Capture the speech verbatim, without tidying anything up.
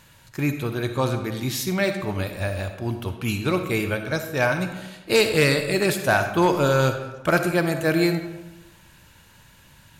scritto delle cose bellissime come eh, appunto Pigro, che è Ivan Graziani, e, eh, ed è stato eh, praticamente rientrato